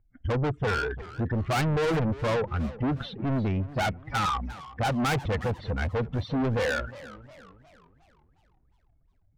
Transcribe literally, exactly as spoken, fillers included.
October third. You can find more info on dukes indie dot com. Got my tickets, and I hope to see you there.